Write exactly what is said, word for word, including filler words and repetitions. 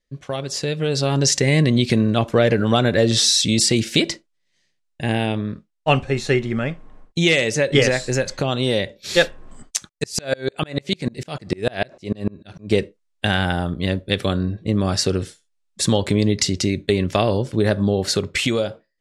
private server, as I understand, and you can operate it and run it as you see fit. Um, On P C, do you mean? Yeah, is that yes. exactly? Is that kind of yeah? Yep. So, I mean, if you can, if I could do that, and then I can get, um, you know, everyone in my sort of small community to be involved, we'd have more sort of pure